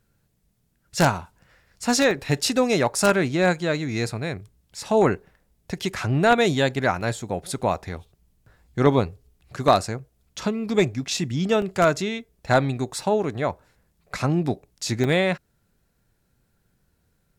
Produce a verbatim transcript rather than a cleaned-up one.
자, 사실 대치동의 역사를 이야기하기 위해서는 서울, 특히 강남의 이야기를 안 할 수가 없을 것 같아요. 여러분, 그거 아세요? 천구백육십이 년까지 대한민국 서울은요, 강북, 지금의